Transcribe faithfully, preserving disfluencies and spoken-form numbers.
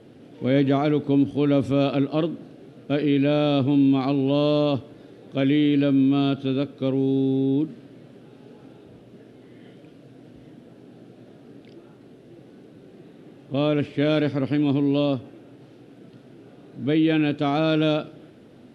ويجعلكم خلفاء الأرض أإله مع الله قليلا ما تذكرون قال الشارح رحمه الله بين تعالى